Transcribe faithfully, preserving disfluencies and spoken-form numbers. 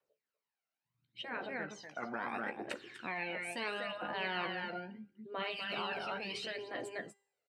Sure, I'll sure. go first. All right. All right. All right. So, um, my occupation